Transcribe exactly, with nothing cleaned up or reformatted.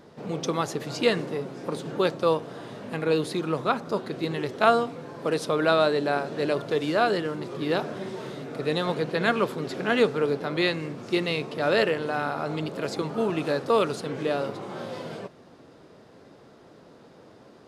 Mucho más eficiente, por supuesto, en reducir los gastos que tiene el Estado, por eso hablaba de la, de la austeridad, de la honestidad, que tenemos que tener los funcionarios, pero que también tiene que haber en la administración pública de todos los empleados.